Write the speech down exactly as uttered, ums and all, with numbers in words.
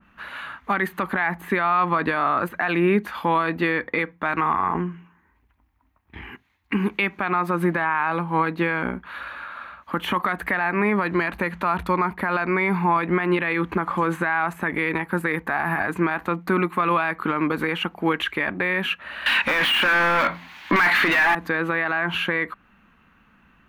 arisztokrácia, vagy az elit, hogy éppen a éppen az az ideál, hogy, hogy sokat kell enni, vagy mértéktartónak kell lenni, hogy mennyire jutnak hozzá a szegények az ételhez, mert a tőlük való elkülönbözés a kulcskérdés, és megfigyelhető ez a jelenség.